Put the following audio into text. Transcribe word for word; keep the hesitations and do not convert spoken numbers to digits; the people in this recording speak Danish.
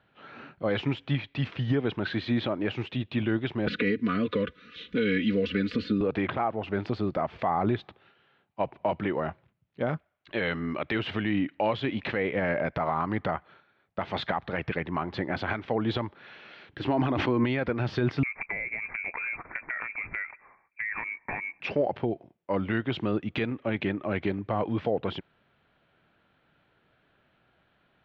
Og jeg synes, de, de fire, hvis man skal sige sådan, jeg synes, de, de lykkes med at skabe meget godt øh, i vores venstre side. Og det er klart vores venstre side, der er farligst, op, oplever jeg. Ja. Øhm, og det er jo selvfølgelig også i kvæg af, af Daramy, der, der får skabt rigtig, rigtig mange ting. Altså han får ligesom, det er som om han har fået mere af den her selvtillid, tror på og lykkes med igen og igen og igen, bare udfordre sin